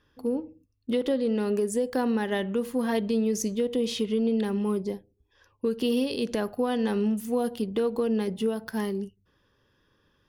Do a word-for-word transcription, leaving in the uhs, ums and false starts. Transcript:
Huku joto linaongezeka maradufu hadi nyuzi joto ishirini na moja. Wiki hii itakuwa na mvua kidogo na jua kali.